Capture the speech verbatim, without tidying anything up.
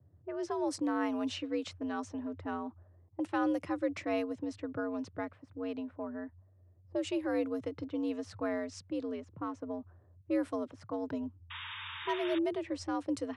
It was almost nine when she reached the Nelson Hotel and found the covered tray with Mister Berwin's breakfast waiting for her, so she hurried with it to Geneva Square as speedily as possible, fearful of a scolding. Having admitted herself into the